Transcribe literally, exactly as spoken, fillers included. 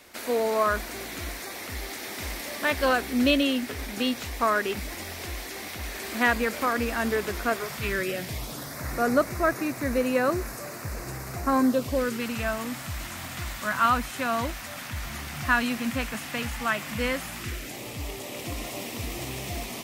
for like a mini beach party. Have your party under the cover area. But look for future videos, home decor videos, where I'll show how you can take a space like this